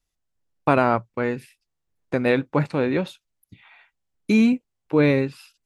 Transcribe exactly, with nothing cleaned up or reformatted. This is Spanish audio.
para pues tener el puesto de Dios. Y pues